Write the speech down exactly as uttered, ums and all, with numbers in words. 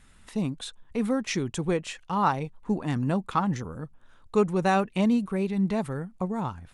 thinks a virtue to which I, who am no conjurer, could without any great endeavour arrive.